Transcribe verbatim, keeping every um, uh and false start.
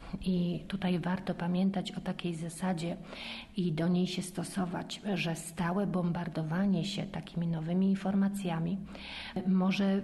I tutaj warto pamiętać o takiej zasadzie i do niej się stosować, że stałe bombardowanie się takimi nowymi informacjami może